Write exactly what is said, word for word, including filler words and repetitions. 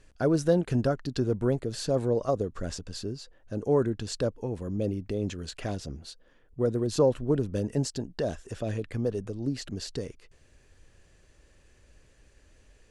I was then conducted to the brink of several other precipices and ordered to step over many dangerous chasms, where the result would have been instant death if I had committed the least mistake.